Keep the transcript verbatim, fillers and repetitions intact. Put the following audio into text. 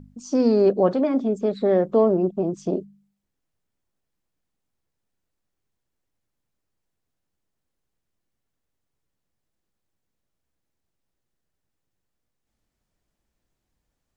气，我这边天气是多云天气。